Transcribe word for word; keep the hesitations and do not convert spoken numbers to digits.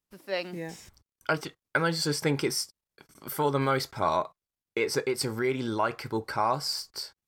the thing. Yeah. I d- and I just think it's, for the most part, it's a, it's a really likeable cast.